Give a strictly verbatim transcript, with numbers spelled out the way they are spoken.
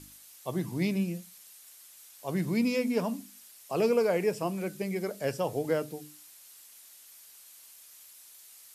अभी हुई नहीं है। अभी हुई नहीं है कि हम अलग अलग आइडिया सामने रखते हैं कि अगर ऐसा हो गया तो